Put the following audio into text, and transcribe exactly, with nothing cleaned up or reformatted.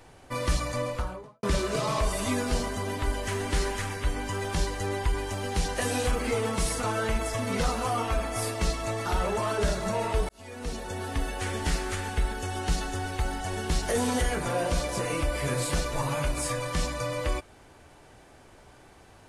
And never take us apart.